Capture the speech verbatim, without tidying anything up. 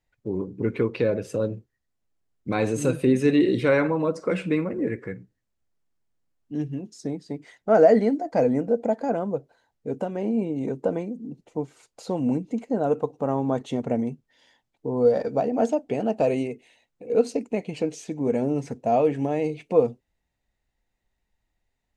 pro, pro que eu quero, sabe? Mas essa Uhum, Phaser ele já é uma moto que eu acho bem maneira, cara. uhum, sim, sim. Não, ela é linda, cara, linda pra caramba. Eu também, eu também tipo, sou muito inclinado pra comprar uma motinha pra mim. Pô, é, vale mais a pena, cara. E eu sei que tem a questão de segurança e tal, mas, pô,